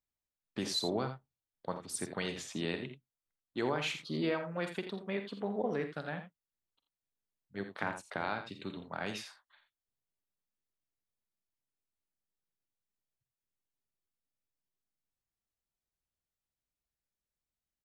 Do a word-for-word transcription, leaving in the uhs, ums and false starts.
pessoa quando você conhece ele. E eu acho que é um efeito meio que borboleta, né? Meio cascata e tudo mais.